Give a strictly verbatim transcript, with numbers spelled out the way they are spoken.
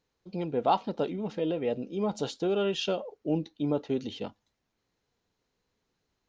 Taktiken bewaffneter Überfälle werden immer zerstörerischer und immer tödlicher.